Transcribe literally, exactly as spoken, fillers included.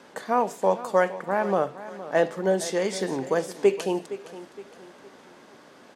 Count for correct grammar and pronunciation when speaking.